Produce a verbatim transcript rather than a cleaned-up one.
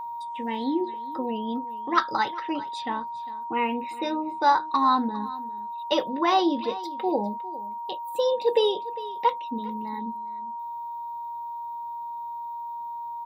Strange green rat-like creature wearing silver armour. It waved its paw. It seemed to be beckoning them.